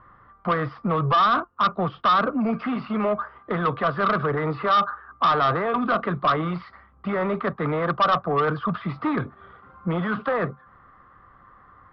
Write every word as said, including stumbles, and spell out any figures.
pues nos va a costar muchísimo en lo que hace referencia a la deuda que el país tiene que tener para poder subsistir. Mire usted,